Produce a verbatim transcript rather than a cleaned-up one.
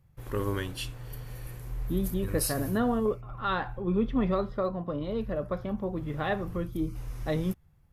provavelmente. Que dica, cara. Não, eu, ah, os últimos jogos que eu acompanhei, cara, eu passei um pouco de raiva porque a gente